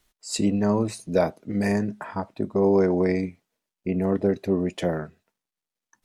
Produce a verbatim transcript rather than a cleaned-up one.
She knows that men have to go away in order to return.